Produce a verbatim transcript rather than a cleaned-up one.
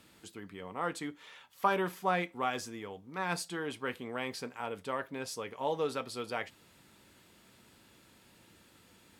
three P O and R two, Fight or Flight, Rise of the Old Masters, Breaking Ranks, and Out of Darkness. Like, all those episodes actually